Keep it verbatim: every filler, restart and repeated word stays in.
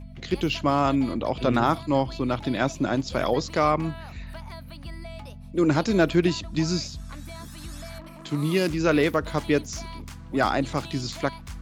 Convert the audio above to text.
kritisch waren und auch danach mhm. noch, so nach den ersten ein, zwei Ausgaben. Nun hatte natürlich dieses Turnier, dieser Labour Cup jetzt ja einfach dieses